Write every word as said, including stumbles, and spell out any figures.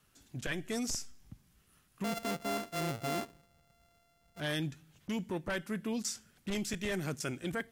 Jenkins, True People in Go, and two proprietary tools, TeamCity and Hudson. In fact,